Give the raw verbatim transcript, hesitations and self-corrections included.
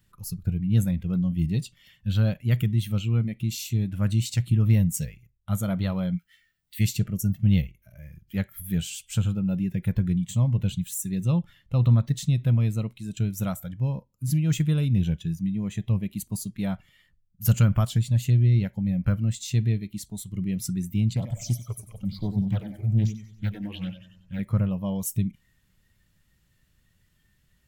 osoby, które mnie nie znają, to będą wiedzieć, że ja kiedyś ważyłem jakieś dwadzieścia kilo więcej, a zarabiałem dwieście procent mniej. Jak wiesz, przeszedłem na dietę ketogeniczną, bo też nie wszyscy wiedzą, to automatycznie te moje zarobki zaczęły wzrastać, bo zmieniło się wiele innych rzeczy. Zmieniło się to, w jaki sposób ja zacząłem patrzeć na siebie, jaką miałem pewność siebie, w jaki sposób robiłem sobie zdjęcia. A to wszystko, co potem szło w internet, również wiadomo, że korelowało z tym.